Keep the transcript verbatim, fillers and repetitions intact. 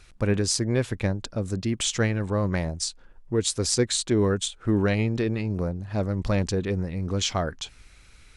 but it is significant of the deep strain of romance which the six Stuarts who reigned in England have implanted in the English heart.